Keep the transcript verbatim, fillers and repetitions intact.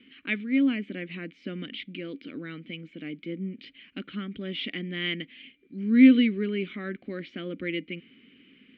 I've realized that I've had so much guilt around things that I didn't accomplish, and then really, really hardcore celebrated things